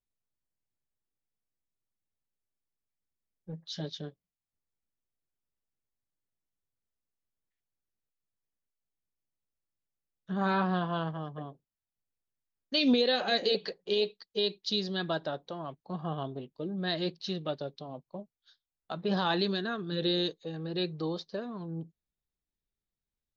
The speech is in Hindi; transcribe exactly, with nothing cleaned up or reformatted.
अच्छा अच्छा। हाँ हाँ हाँ हाँ हाँ। नहीं मेरा अ, एक एक एक चीज मैं बताता हूँ आपको। हाँ हाँ बिल्कुल, मैं एक चीज बताता हूँ आपको। अभी हाल ही में ना मेरे अ, मेरे एक दोस्त है,